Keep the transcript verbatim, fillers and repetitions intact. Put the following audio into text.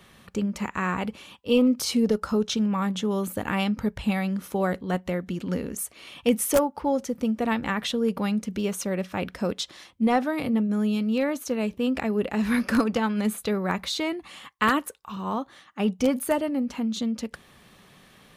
to add into the coaching modules that I am preparing for Let There Be Lose. It's so cool to think that I'm actually going to be a certified coach. Never in a million years did I think I would ever go down this direction at all. I did set an intention to